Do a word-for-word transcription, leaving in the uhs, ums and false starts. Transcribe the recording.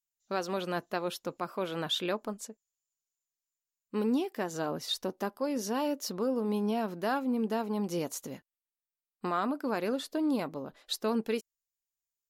Возможно, от того, что похоже на шлепанцы. Мне казалось, что такой заяц был у меня в давнем-давнем детстве. Мама говорила, что не было, что он при...